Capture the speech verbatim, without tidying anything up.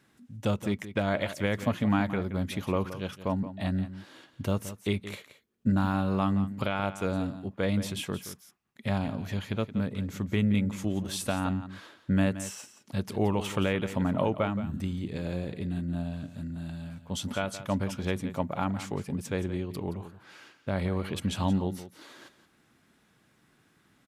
dat ik daar echt werk van ging maken, dat ik bij een psycholoog terecht kwam en dat ik na lang praten opeens een soort, ja, hoe zeg je dat, me in verbinding voelde staan met het oorlogsverleden van mijn opa, die uh, in een, uh, een uh, concentratiekamp heeft gezeten, in kamp Amersfoort in de Tweede Wereldoorlog. Daar heel erg is mishandeld.